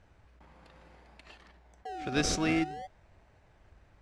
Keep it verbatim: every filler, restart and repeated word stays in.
For this lead,